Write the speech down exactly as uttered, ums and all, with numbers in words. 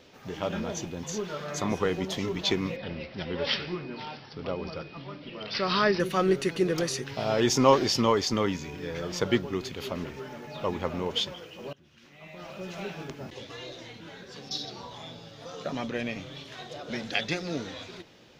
they had an accident somewhere between Bichim and Nyamebeshe. So that was that. So how is the family taking the message? Uh, it's not, it's not, it's not easy. Uh, it's a big blow to the family, but we have no option.